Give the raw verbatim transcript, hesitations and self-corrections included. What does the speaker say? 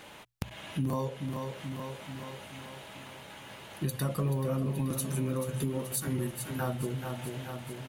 No, no, no, no, no. Está colaborando con nuestro primer objetivo, sanguinado.